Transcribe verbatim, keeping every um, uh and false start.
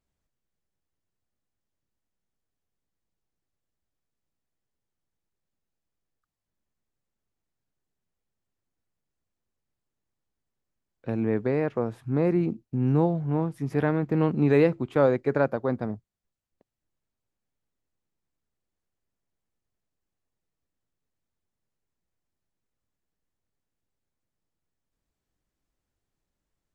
El bebé Rosemary, no, no, sinceramente no, ni la había escuchado. ¿De qué trata? Cuéntame.